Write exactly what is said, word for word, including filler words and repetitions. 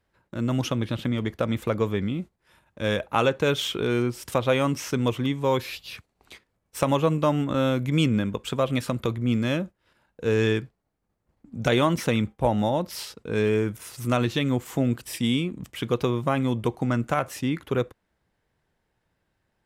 no muszą być naszymi obiektami flagowymi, ale też stwarzający możliwość samorządom gminnym, bo przeważnie są to gminy, dające im pomoc w znalezieniu funkcji, w przygotowywaniu dokumentacji, które